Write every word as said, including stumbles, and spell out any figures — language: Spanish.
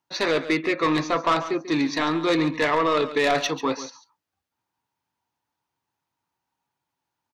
se repite con esa fase utilizando el intervalo de pH opuesto.